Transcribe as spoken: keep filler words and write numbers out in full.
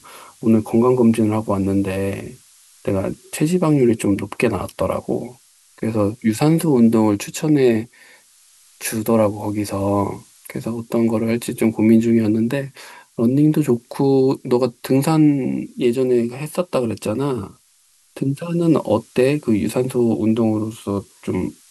오늘 건강검진을 하고 왔는데 내가 체지방률이 좀 높게 나왔더라고. 그래서 유산소 운동을 추천해 주더라고, 거기서. 그래서 어떤 거를 할지 좀 고민 중이었는데, 러닝도 좋고, 너가 등산 예전에 했었다 그랬잖아. 등산은 어때? 그 유산소 운동으로서 좀